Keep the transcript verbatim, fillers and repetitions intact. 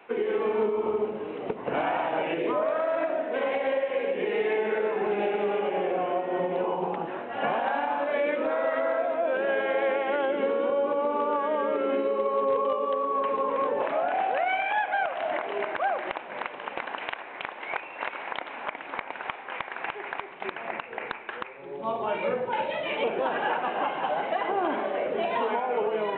Not my birthday.